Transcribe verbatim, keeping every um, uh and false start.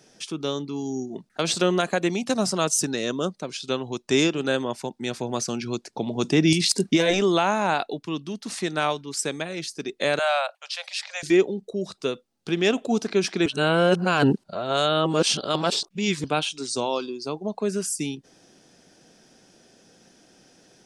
estudando... Tava estudando na Academia Internacional de Cinema, tava estudando roteiro, né? Uma, minha formação de, como roteirista. E aí lá, o produto final do semestre era... Eu tinha que escrever um curta. Primeiro curta que eu escrevi... Ah, mas, ah, mas vive embaixo dos olhos, alguma coisa assim.